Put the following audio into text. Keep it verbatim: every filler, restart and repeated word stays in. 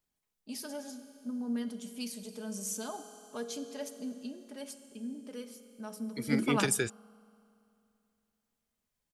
Isso, às vezes, num momento difícil de transição, pode te entre... entre... entre... Nossa, não tô conseguindo falar. Entristecer.